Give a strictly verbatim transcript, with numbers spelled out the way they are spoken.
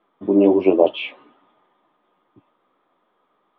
nie używać.